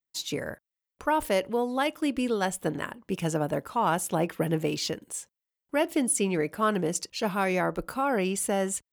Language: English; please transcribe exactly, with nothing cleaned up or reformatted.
year. Profit will likely be less than that because of other costs like renovations. Redfin senior economist Shaharyar Bukhari says